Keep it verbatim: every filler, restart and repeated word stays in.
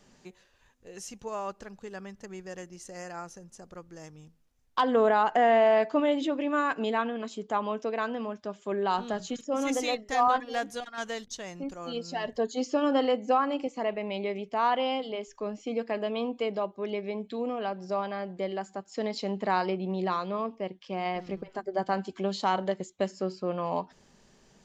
eh, si può tranquillamente vivere di sera senza problemi. Allora, eh, come dicevo prima, Milano è una città molto grande e molto affollata. Mm. Ci sono Sì, sì, delle intendo nella zone. zona del Sì, centro. sì, mm. certo, ci sono delle zone che sarebbe meglio evitare. Le sconsiglio caldamente dopo le ventuno la zona della stazione centrale di Milano perché è Mm. frequentata da tanti clochard che spesso sono